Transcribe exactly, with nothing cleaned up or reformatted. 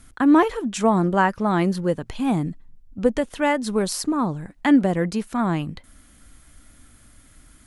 I might have drawn black lines with a pen, but the threads were smaller and better defined.